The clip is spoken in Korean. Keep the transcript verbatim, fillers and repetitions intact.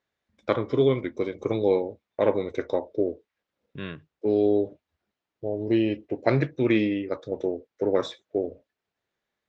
다른 프로그램도 있거든. 그런 거 알아보면 될 것 같고. 음. 또, 뭐, 우리 또 반딧불이 같은 것도 보러 갈 수 있고.